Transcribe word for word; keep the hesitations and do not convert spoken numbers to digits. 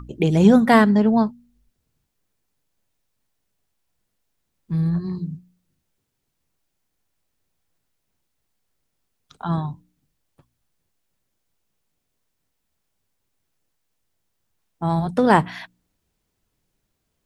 để lấy hương cam thôi đúng không? Ừ. Ờ. Ờ, tức là